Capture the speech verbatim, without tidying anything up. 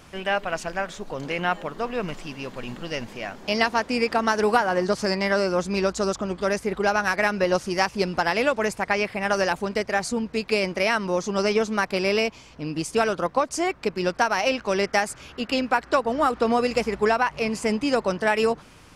para saldar su condena por doble homicidio por imprudencia. En la fatídica madrugada del doce de enero de dos mil ocho, dos conductores circulaban a gran velocidad y en paralelo por esta calle Genaro de la Fuente tras un pique entre ambos. Uno de ellos, Makelele, embistió al otro coche que pilotaba el Coletas y que impactó con un automóvil que circulaba en sentido contrario